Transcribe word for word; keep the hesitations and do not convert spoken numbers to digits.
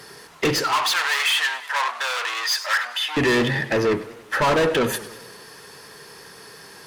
Its observation probabilities are computed as a product of